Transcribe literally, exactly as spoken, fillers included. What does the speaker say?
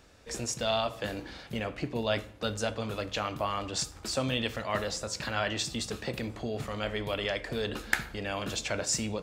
and stuff, and you know, people like Led Zeppelin with like John Bonham, just so many different artists. That's kind of, I just used to pick and pull from everybody I could, you know, and just try to see what